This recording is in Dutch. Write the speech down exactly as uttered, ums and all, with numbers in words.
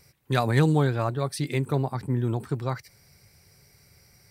Ja, een heel mooie radioactie. één komma acht miljoen opgebracht.